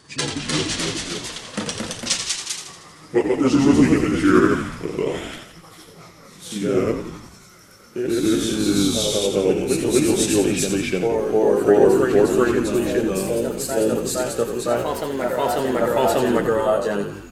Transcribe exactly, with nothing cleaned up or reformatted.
Well, this is what we can hear. Uh, yeah. This is uh, little steel insulation or or frame insulation. Stuff inside. I found some in my garage and.